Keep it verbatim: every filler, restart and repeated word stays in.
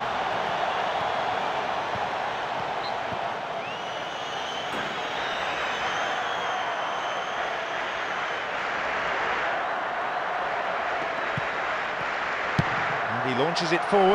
And he launches it forward.